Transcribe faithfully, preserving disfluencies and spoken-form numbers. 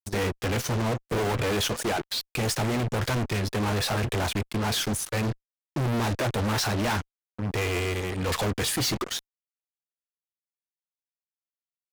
de teléfono o redes sociales, que es también importante el tema de saber que las víctimas sufren un maltrato más allá de los golpes físicos.